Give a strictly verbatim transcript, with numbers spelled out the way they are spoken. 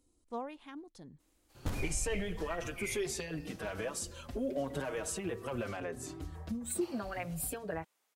Laurie Hamilton. Et saluer le courage de tous ceux et celles qui traversent ou ont traversé l'épreuve de la maladie. Nous soutenons la mission de la